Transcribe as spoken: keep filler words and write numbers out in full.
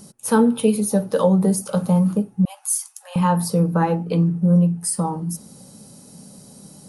Some traces of the oldest authentic myths may have survived in runic songs.